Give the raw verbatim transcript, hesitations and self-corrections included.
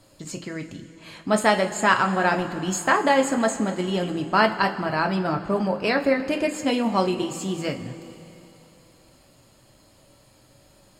security. Masadagsa ang maraming turista dahil sa mas madali ang lumipad at maraming mga promo airfare tickets ngayong holiday season.